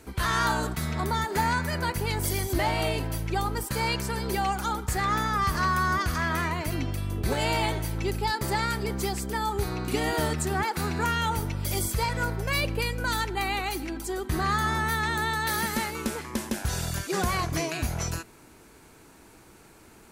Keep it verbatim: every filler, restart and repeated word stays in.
Out on my love and my kissing, make your mistakes on your own time. When you calm down, you just know good to have around. Instead of making money, you took mine. You had me.